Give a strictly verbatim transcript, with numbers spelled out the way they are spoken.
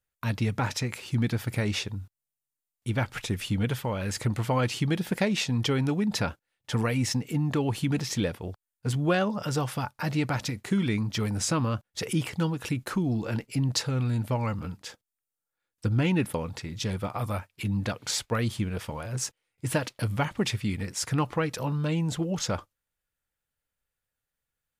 Adiabatic humidification. Evaporative humidifiers can provide humidification during the winter to raise an indoor humidity level, as well as offer adiabatic cooling during the summer to economically cool an internal environment. The main advantage over other in-duct spray humidifiers is that evaporative units can operate on mains water.